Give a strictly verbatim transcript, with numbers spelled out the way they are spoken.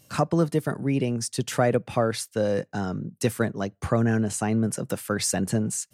couple of different readings to try to parse the um, different like pronoun assignments of the first sentence.